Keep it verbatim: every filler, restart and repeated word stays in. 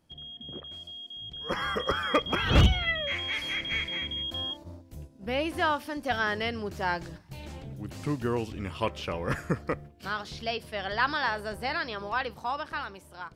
באיזה אופן תרענן מותג? With two girls in a hot shower. מר שלייפר, למה לעזאזל אני אמורה לבחור בך למשרה?